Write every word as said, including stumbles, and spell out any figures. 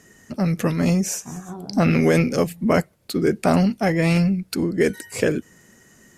and promised and went off back to the town again to get help.